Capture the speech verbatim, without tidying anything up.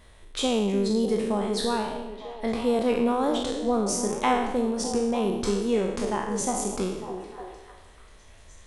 Change was needed for his way, and he had acknowledged at once that everything must be made to yield to that necessity.